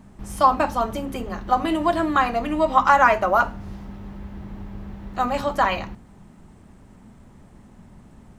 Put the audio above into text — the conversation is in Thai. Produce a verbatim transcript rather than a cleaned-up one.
ซ้อมแบบซ้อมจริงๆอะเราไม่รู้ว่าทำไมนะไม่รู้ว่าเพราะอะไรแต่ว่าเราไม่เข้าใจอะ